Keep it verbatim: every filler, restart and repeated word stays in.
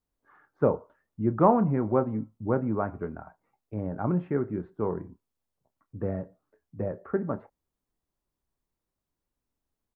So you're going here whether you whether you like it or not. And I'm going to share with you a story that that pretty much